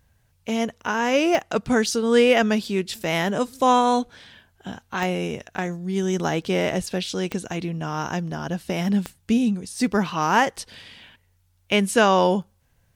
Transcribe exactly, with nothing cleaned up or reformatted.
And I personally am a huge fan of fall. Uh, I I really like it, especially because I do not, I'm not a fan of being super hot. And so